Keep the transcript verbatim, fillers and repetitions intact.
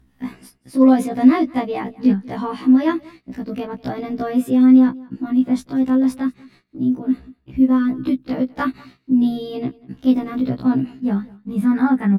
suloisilta näyttäviä tyttöhahmoja, jotka tukevat toinen toisiaan ja manifestoi tällaista niin kuin hyvää tyttöyttä, niin keitä nämä tytöt on? Joo, niin se on alkanut